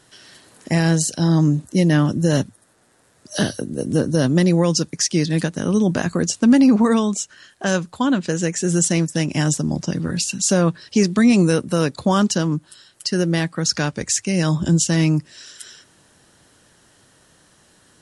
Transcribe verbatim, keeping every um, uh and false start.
as, um, you know, the, uh, the, the, the many worlds of, excuse me, I got that a little backwards. The many worlds of quantum physics is the same thing as the multiverse. So he's bringing the, the quantum to the macroscopic scale and saying,